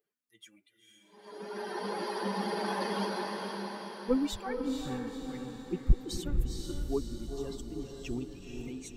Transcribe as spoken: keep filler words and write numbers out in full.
the jointer. When we started the cleaning, we put the surface of the board with the adjustment joint face